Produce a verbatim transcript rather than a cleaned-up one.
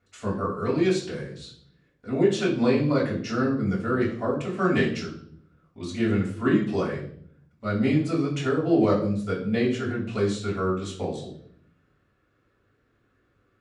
from her earliest days, and which had lain like a germ in the very heart of her nature, was given free play by means of the terrible weapons that nature had placed at her disposal.